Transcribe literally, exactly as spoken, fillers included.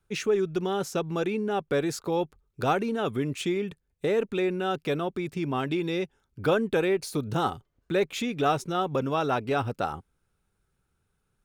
વિશ્વયુદ્ધમાં સબમરીનના periscope, ગાડીના windshield, એરપ્લેનના કેનોપીથી માંડીને gun turret સુદ્ધાં પ્લેક્ષી ગ્લાસનાં બનવા લાગ્યાં હતાં.